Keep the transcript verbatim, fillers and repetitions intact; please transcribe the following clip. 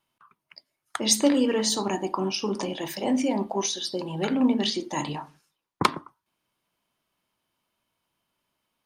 Este libro es obra de consulta y referencia en cursos de nivel universitario.